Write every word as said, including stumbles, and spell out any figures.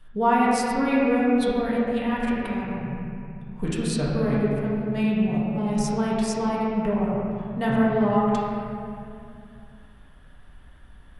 Wyatt's three rooms were in the after cabin, which was separated from the main one by a slight sliding door, never locked.